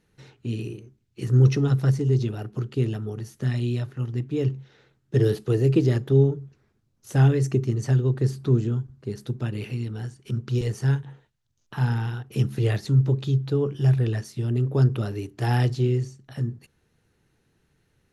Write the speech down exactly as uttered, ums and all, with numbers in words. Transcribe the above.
eh, es mucho más fácil de llevar porque el amor está ahí a flor de piel. Pero después de que ya tú sabes que tienes algo que es tuyo, que es tu pareja y demás, empieza a enfriarse un poquito la relación en cuanto a detalles,